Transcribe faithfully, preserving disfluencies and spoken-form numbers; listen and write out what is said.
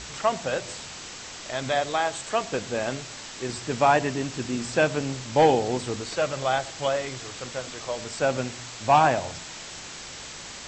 trumpets, and that last trumpet then is divided into these seven bowls, or the seven last plagues, or sometimes they're called the seven vials.